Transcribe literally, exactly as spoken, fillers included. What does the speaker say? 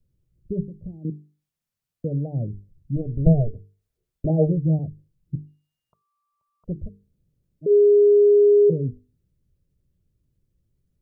Physical your life, your blood. Now we got the